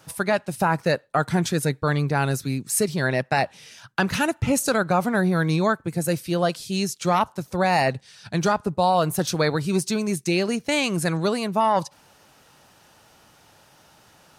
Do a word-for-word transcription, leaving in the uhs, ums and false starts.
Forget the fact that our country is like burning down as we sit here in it. But I'm kind of pissed at our governor here in New York because I feel like he's dropped the thread and dropped the ball in such a way where he was doing these daily things and really involved.